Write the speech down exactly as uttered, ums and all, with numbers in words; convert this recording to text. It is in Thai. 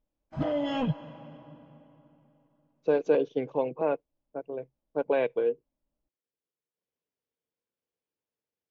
ใช่ใช่คิงคองภาคภาคแรกภาคแรกเลย